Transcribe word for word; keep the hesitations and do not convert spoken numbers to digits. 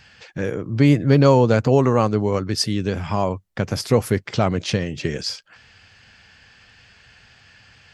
Uh, we we know that all around the world we see the how catastrophic climate change is.